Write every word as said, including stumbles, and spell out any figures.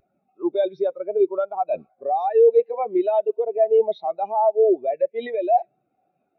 රුපියල් විසි හතරකට විකුණන්න හදන්නේ. ප්‍රායෝගිකව මිල අඩු කර ගැනීම සඳහා වූ වැඩපිළිවෙල